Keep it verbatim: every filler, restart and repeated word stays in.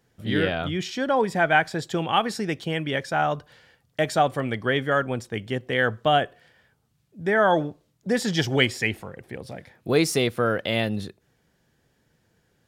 You're, yeah. You should always have access to them. Obviously, they can be exiled, exiled from the graveyard once they get there, but there are. This is just way safer, it feels like. Way safer, and